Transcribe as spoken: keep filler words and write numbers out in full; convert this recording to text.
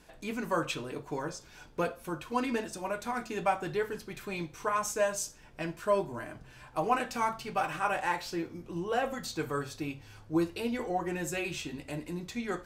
even virtually, of course. But for twenty minutes, I want to talk to you about the difference between process and program. I want to talk to you about how to actually leverage diversity within your organization and into your